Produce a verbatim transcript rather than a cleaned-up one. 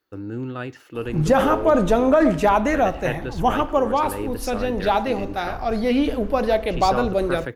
जहाँ पर जंगल ज्यादा रहते हैं वहां पर वाष्प उत्सर्जन ज्यादा होता है और यही ऊपर जाके बादल बन जाता है।